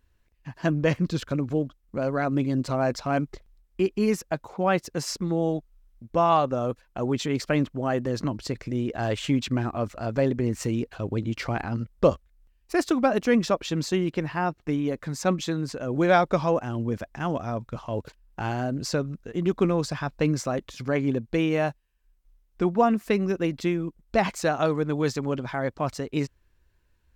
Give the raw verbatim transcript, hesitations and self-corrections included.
and then just kind of walked around the entire time. It is a quite a small bar, though, uh, which explains why there's not particularly a huge amount of availability uh, when you try and book. So let's talk about the drinks options. So you can have the uh, consumptions uh, with alcohol and without alcohol. Um, so you can also have things like just regular beer. The one thing that they do better over in the Wizarding World of Harry Potter is